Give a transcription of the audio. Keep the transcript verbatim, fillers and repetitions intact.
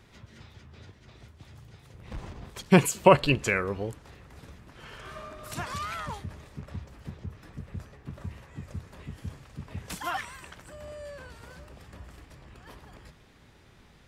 It's fucking terrible.